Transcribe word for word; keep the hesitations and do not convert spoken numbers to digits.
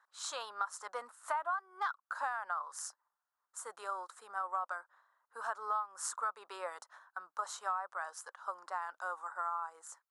"She must have been fed on nut kernels," said the old female robber, who had a long scrubby beard and bushy eyebrows that hung down over her eyes.